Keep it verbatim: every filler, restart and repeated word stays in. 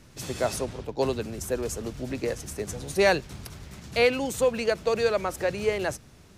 En este caso, protocolos del Ministerio de Salud Pública y Asistencia Social. El uso obligatorio de la mascarilla en las